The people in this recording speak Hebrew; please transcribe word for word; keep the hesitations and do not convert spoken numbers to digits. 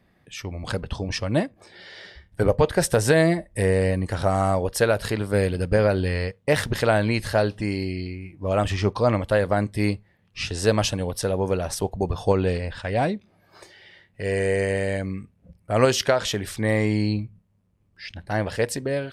שהוא מומחה בתחום שונה, ובפודקאסט הזה אני ככה רוצה להתחיל ולדבר על איך בכלל אני התחלתי בעולם של שוק ההון, ומתי הבנתי שזה מה שאני רוצה לבוא ולעסוק בו בכל חיי. ואני לא אשכח שלפני שנתיים וחצי בערך,